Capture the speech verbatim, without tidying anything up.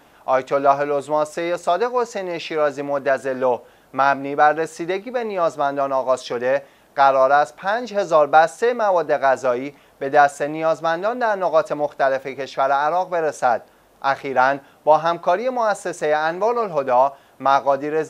آیت الله العظمی سید صادق حسینی شیرازی مدظله مبنی بر رسیدگی به نیازمندان آغاز شده قرار است پنج هزار بسته مواد غذایی به دست نیازمندان در نقاط مختلف کشور عراق برسد. اخیراً با همکاری مؤسسه انوارالهدی مقادیر